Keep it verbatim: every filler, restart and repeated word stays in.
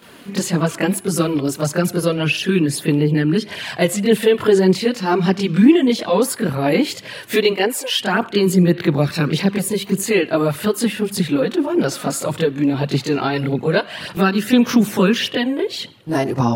Das ist ja was ganz Besonderes, was ganz besonders Schönes, finde ich nämlich. Als Sie den Film präsentiert haben, hat die Bühne nicht ausgereicht für den ganzen Stab, den Sie mitgebracht haben. Ich habe jetzt nicht gezählt, aber vierzig, fünfzig Leute waren das fast auf der Bühne, hatte ich den Eindruck, oder? War die Filmcrew vollständig? Nein, überhaupt